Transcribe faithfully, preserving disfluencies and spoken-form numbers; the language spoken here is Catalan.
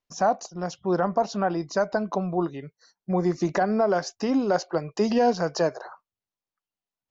avançats les podran personalitzar tant com vulguin, modificant-ne l'estil, les plantilles, etcètera.